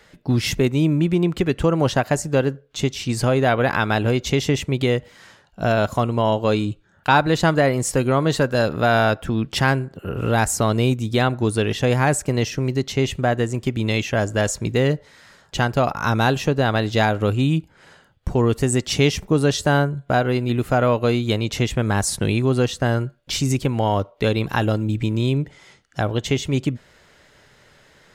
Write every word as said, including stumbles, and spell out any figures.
گوش بدیم میبینیم که به طور مشخصی داره چه چیزهایی درباره عملهای چشش میگه خانم آقایی. قبلش هم در اینستاگرامش و تو چند رسانه دیگه هم گزارش‌هایی هست که نشون میده چشم بعد از اینکه بیناییش رو از دست میده چند تا عمل شده، عمل جراحی، پروتز چشم گذاشتن برای نیلوفر آقایی، یعنی چشم مصنوعی گذاشتن. چیزی که ما داریم الان میبینیم در واقع چشمیه که